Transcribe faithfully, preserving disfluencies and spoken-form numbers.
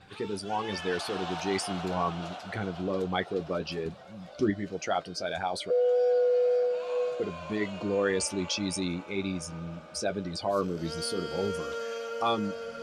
as long as they're sort of the Jason Blum kind of low micro budget, three people trapped inside a house, but a big, gloriously cheesy eighties and seventies horror movies is sort of over. Um,